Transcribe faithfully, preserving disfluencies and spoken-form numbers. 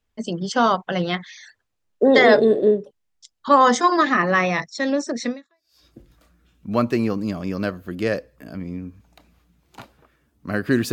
ในสิ่งที่ชอบอะไรเงี้ยแต่อืมอืมอืมอืมพอช่วงมหาลัยอ่ะฉันรู้สึกฉันไม่ค่อย One thing you'll you know you'll never forget. I mean, my recruiter said